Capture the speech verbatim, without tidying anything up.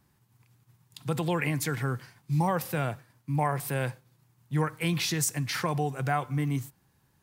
But the Lord answered her, Martha, Martha, you are anxious and troubled about many things.